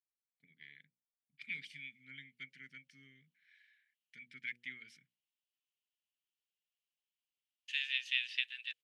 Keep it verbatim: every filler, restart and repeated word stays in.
Como que, como que no le encuentro tanto, tanto atractivo a eso. Sí, sí, sí, sí, te entiendo.